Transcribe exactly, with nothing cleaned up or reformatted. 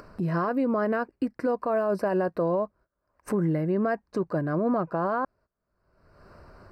ह्या विमानाक इतलो कळाव जाला तो, फुडलें विमान चुकना मूं म्हाका?